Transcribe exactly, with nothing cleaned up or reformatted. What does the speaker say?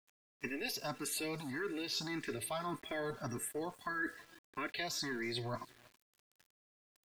And in this episode, you're listening to the final part of the four-part podcast series where